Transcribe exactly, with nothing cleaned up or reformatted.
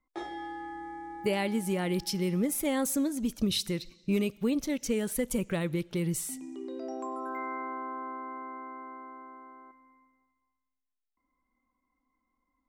Değerli ziyaretçilerimiz, seansımız bitmiştir. Unique Winter Tales'e tekrar bekleriz.